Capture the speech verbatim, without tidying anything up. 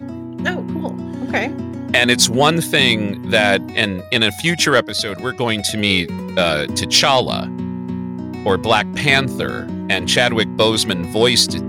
Oh, cool. Okay. And it's one thing that, and in a future episode, we're going to meet uh, T'Challa or Black Panther, and Chadwick Boseman voiced